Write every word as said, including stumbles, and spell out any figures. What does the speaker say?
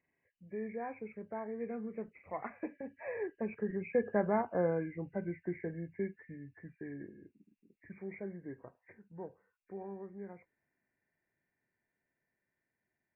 Déjà, je serais pas arrivée dans mon top trois. Parce que je sais que là-bas, euh, ils ont pas de spécialité qui, qui, fait, qui sont chalisées, quoi. Bon, pour en revenir à